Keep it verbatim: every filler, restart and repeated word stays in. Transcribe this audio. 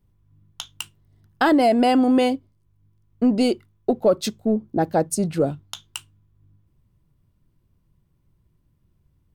A na-eme emume ndị ụkọchukwu na Cathedral.